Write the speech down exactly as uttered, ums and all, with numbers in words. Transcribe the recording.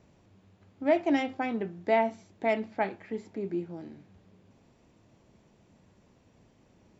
where can I find the best Pan Fried Crispy Bee Hoon?